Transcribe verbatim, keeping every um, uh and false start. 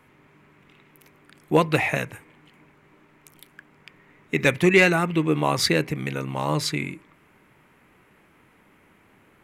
وضح هذا. إذا ابتلي العبد بمعصية من المعاصي